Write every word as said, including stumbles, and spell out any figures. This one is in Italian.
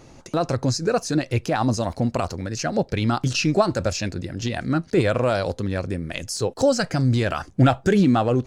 L'altra considerazione è che Amazon ha comprato, come dicevamo prima, il cinquanta per cento di M G M per otto miliardi e mezzo. Cosa cambierà? Una prima valutazione